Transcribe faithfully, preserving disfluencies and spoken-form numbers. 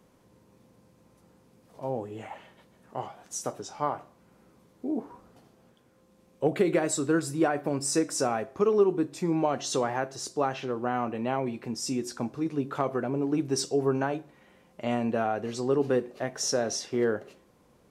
Oh yeah. Oh, that stuff is hot. Ooh. Okay guys, so there's the iPhone six. I put a little bit too much, so I had to splash it around, and now you can see it's completely covered. I'm going to leave this overnight, and uh, there's a little bit excess here.